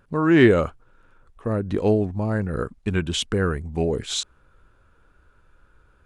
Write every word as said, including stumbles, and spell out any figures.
Maria!" cried the old miner in a despairing voice.